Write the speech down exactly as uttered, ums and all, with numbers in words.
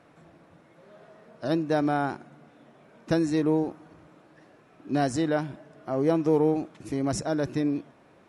عندما تنزل نازلة أو ينظر في مسألة